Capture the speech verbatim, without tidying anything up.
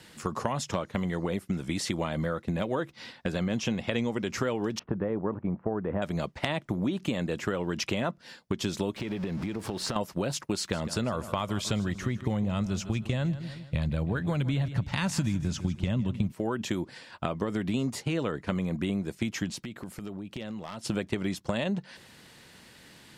for Crosstalk coming your way from the V C Y American Network. As I mentioned, heading over to Trail Ridge today, we're looking forward to having a packed weekend at Trail Ridge Camp, which is located in beautiful southwest Wisconsin. Our father-son retreat going on this weekend, and uh, we're going to be at capacity this weekend. Looking forward to uh, Brother Dean Taylor coming and being the featured speaker for the weekend. Lots of activities planned.